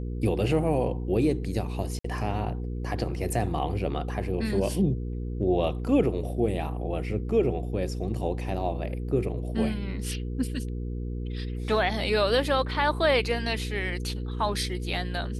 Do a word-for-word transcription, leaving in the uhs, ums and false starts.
有的时候我也比较好奇他他整天在忙什么，他就说，嗯，嗯，我各种会啊，我是各种会，从头开到尾，各种会。嗯，对，有的时候开会真的是挺耗时间的。